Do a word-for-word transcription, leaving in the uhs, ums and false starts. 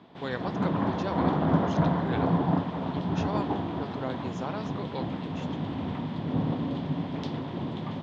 Moja matka powiedziała, że to mylę i musiałam naturalnie zaraz go odnieść.